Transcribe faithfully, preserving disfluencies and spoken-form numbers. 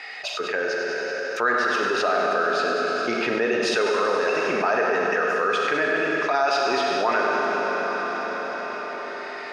Because, for instance, with this Zion Ferguson, he committed so early. I think he might have been their first commitment in class, at least one of them.